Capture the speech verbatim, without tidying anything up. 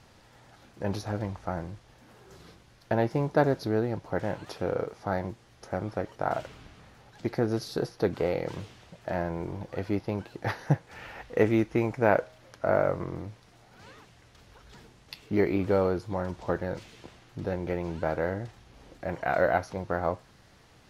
and just having fun. And I think that it's really important to find friends like that, because it's just a game. And if you think, if you think that um, your ego is more important than getting better and or asking for help,